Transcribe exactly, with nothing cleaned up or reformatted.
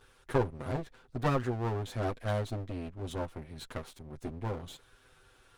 cold night, the Dodger wore his hat, as, indeed, was often his custom within doors.